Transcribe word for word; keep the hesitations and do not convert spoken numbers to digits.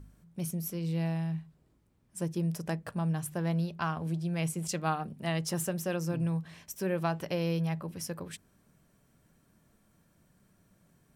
myslím si, že zatím to tak mám nastavený a uvidíme, jestli třeba časem se rozhodnu studovat i nějakou vysokou školu.